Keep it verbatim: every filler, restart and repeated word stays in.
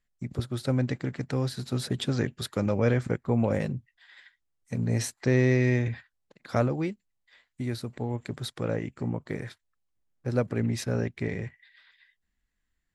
Y pues justamente creo que todos estos hechos de pues cuando muere fue como en, en este Halloween. Y yo supongo que pues por ahí como que es la premisa de que